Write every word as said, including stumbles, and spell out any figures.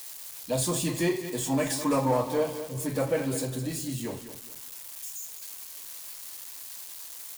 La société et son ex-collaborateur ont fait appel de cette décision.